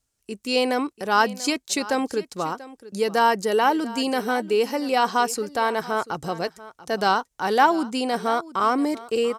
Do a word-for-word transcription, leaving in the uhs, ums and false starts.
इत्येनं राज्यच्युतं कृत्वा, यदा जलालुद्दीनः देहल्याः सुल्तानः अभवत्, तदा अलाउद्दीनः आमिर् ए